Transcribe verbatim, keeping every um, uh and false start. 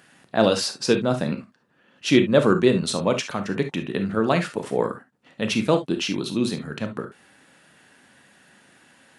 Alice said nothing. She had never been so much contradicted in her life before, and she felt that she was losing her temper.